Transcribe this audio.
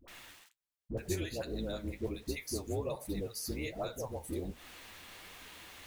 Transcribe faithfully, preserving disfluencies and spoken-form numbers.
Natürlich hat Energiepolitik sowohl auf die Industrie als auch auf die Umwelt